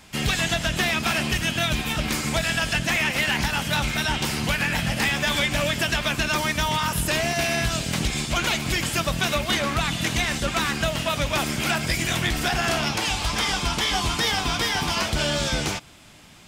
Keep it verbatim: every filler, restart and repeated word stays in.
When another day I'm gonna stick to the earth. When another day I hear the hell of a fella. When another day then we know each other better than we know ourselves. Well, like big silver feather, we rock together. I know Bobby well, but I think it'll be better.